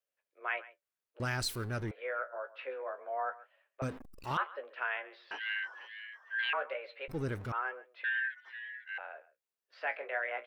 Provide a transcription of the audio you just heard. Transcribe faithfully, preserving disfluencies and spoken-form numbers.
might last for another year or two or more. But oftentimes, nowadays, people that have gone to uh, secondary education